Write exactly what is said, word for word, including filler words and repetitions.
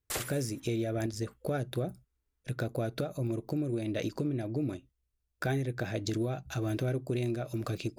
Omukazi eryabandize kukwatwa rikakwatwa omu rukumi rwenda ikumi na gumwe kandi rikahagirwa abantu barikurenga omu kakiiko